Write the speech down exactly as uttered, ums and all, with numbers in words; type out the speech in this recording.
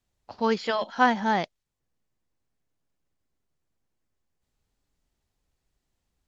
後遺症。はいはい。